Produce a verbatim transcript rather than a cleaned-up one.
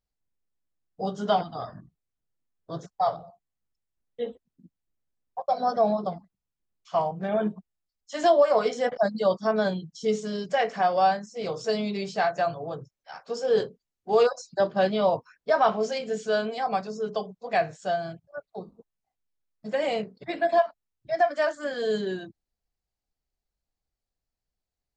我知道，我懂，我知道，对我懂，我懂，我懂。好，没问题。其实我有一些朋友，他们其实在台湾是有生育率下降的问题啊。就是我有几个朋友，要么不是一直生，要么就是都不敢生。我对，因为那他，因为他们家是